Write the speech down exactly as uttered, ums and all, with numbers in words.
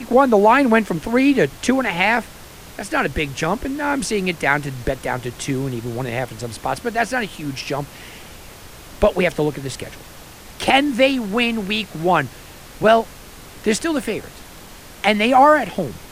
one, the line went from three to two and a half. That's not a big jump, and now I'm seeing it down to bet down to two and even one and a half in some spots, but that's not a huge jump. But we have to look at the schedule. Can they win week one? Well, they're still the favorites, and they are at home.